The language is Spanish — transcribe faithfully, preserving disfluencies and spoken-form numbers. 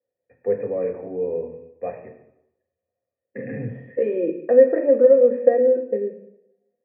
Después tomaba el jugo Bagio. Sí, a mí por ejemplo me gusta el, el